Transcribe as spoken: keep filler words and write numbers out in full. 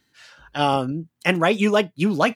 Um, and right, you like, you like